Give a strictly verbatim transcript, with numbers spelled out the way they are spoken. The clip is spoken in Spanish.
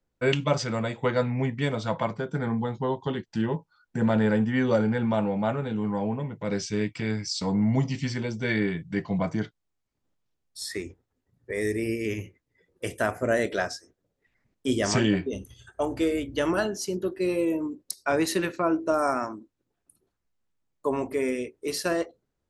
El Barcelona y juegan muy bien, o sea, aparte de tener un buen juego colectivo, de manera individual en el mano a mano, en el uno a uno, me parece que son muy difíciles de, de combatir. Sí, Pedri está fuera de clase. Y Yamal Sí, también. Aunque Yamal siento que a veces le falta como que esa